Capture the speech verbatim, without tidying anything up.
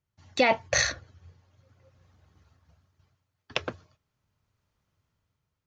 quatre